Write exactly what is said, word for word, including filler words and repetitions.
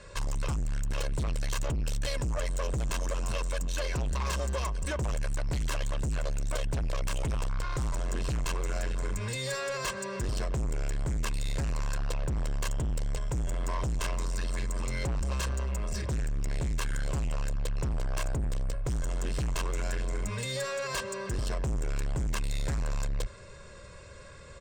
dreiundzwanzig Stunden stehen Brainfuls im Rudergriff in Jay und Aruba. Wir beide sind nicht gleich und sind Welten, mein Bruder. Ich hab Bruder, ich bin nie allein. Ich hab Bruder, ich bin nie allein. Warum braucht es nicht wie früher sein? Sie treten mir die Tür rein. Ich hab Bruder, ich bin nie allein. Ich hab Bruder, ich bin nie allein.